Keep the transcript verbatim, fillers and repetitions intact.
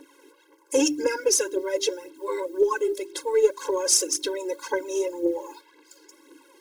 Eight members of the regiment were awarded Victoria Crosses during the Crimean War.